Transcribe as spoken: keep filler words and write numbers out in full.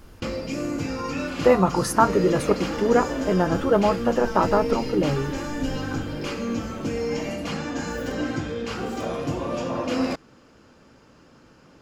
Tema costante della sua pittura è la natura morta trattata a trompe-l'œil.